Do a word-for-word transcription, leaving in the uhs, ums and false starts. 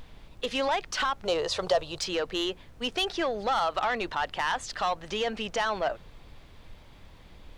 If you like top news from W T O P, we think you'll love our new podcast called the D M V Download.